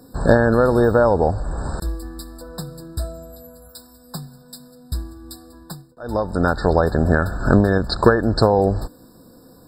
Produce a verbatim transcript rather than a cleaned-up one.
and readily available. I love the natural light in here. I mean, it's great until